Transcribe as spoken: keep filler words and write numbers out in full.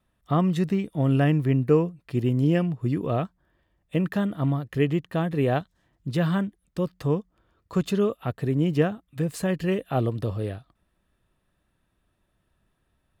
ᱟᱢ ᱡᱚᱫᱤ online window ᱠᱤᱨᱤᱧᱤᱭᱟᱹᱢ ᱦᱩᱭᱩᱜᱼᱟ, ᱮᱱᱠᱷᱟᱱ ᱟᱢᱟᱜ ᱠᱨᱮᱰᱤᱴ ᱠᱟᱨᱰ ᱨᱮᱭᱟᱜ ᱡᱟᱦᱟᱱ ᱛᱚᱛᱛᱷᱚ ᱠᱷᱩᱪᱨᱟᱹ ᱟᱠᱷᱨᱤᱧᱤᱡᱟᱜ ᱳᱭᱮᱵᱥᱟᱭᱤᱴ ᱨᱮ ᱟᱞᱚᱢ ᱫᱚᱦᱚᱭᱟ ᱾